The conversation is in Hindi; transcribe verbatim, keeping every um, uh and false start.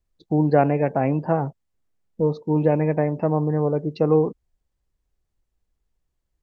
स्कूल जाने का टाइम था। तो स्कूल जाने का टाइम था, मम्मी ने बोला कि चलो।